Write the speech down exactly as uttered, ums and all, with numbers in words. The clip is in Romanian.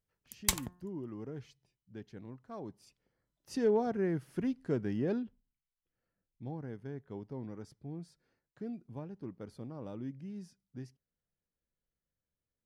Și tu îl urăști, de ce nu-l cauți? Ți-e oare frică de el? Moreve căută un răspuns când valetul personal al lui Ghiz deschise